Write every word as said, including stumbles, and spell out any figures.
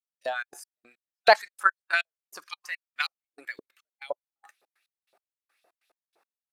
Uh, so it's actually the first uh, piece of content about that we put out.